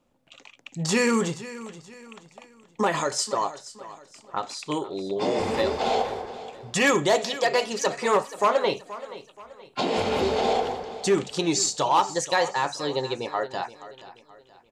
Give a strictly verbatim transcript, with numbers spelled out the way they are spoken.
Dude! My heart stopped. Absolute lol fail. Dude, that, keep, that guy keeps appearing in front of me. Dude, can you stop? This guy's absolutely gonna give me a heart attack.